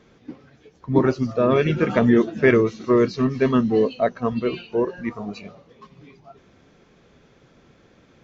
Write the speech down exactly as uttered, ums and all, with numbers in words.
Como resultado del intercambio feroz, Robertson demandó a Campbell por difamación.